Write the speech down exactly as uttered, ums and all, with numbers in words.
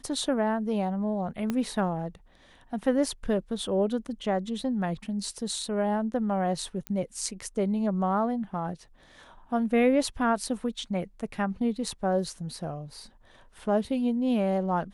to surround the animal on every side, and for this purpose ordered the judges and matrons to surround the morass with nets extending a mile in height, on various parts of which net the company disposed themselves, floating in the air like